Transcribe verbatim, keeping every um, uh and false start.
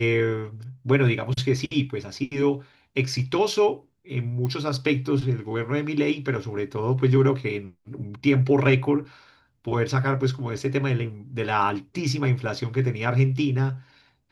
Eh, bueno, digamos que sí, pues ha sido exitoso en muchos aspectos el gobierno de Milei, pero sobre todo, pues yo creo que en un tiempo récord poder sacar pues como este tema de la, in- de la altísima inflación que tenía Argentina